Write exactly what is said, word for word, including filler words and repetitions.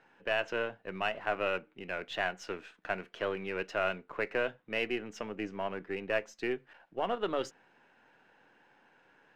better. It might have a, you know, chance of kind of killing you a turn quicker, maybe, than some of these mono green decks do. One of the most